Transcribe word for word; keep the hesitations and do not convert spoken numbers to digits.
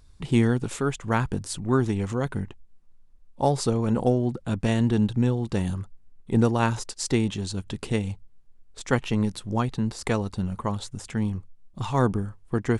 Here the first rapids worthy of record. Also an old, abandoned mill dam, in the last stages of decay, stretching its whitened skeleton across the stream, a harbor for drifting